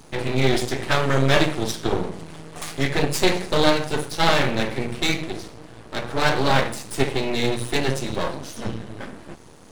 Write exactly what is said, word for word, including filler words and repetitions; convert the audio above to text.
they can use to Canberra Medical School. You can tick the length of time they can keep it. I quite liked ticking the infinity box.